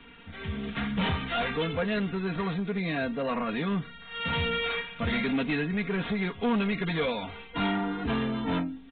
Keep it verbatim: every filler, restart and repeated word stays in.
Acompanyant-te des de la sintonia de la ràdio, perquè aquest matí de dimecres sigui una mica millor.